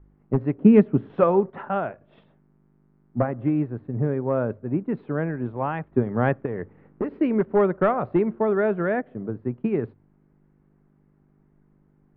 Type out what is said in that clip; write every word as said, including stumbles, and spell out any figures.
And Zacchaeus was so touched by Jesus and who He was that he just surrendered his life to Him right there. This is even before the cross, even before the resurrection. But Zacchaeus